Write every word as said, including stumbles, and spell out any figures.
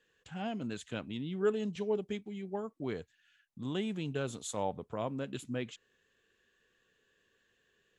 time in this company and you really enjoy the people you work with. Leaving doesn't solve the problem. That just makes